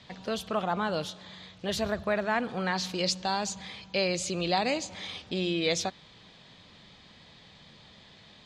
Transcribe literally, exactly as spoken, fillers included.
Actos programados. No se recuerdan unas fiestas eh, similares y eso